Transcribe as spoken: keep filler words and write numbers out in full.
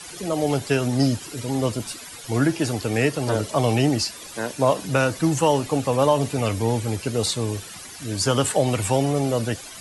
En dat momenteel niet, omdat het moeilijk is om te meten, omdat ja. het anoniem is. Ja. Maar bij toeval komt dat wel af en toe naar boven. Ik heb dat zo zelf ondervonden, dat ik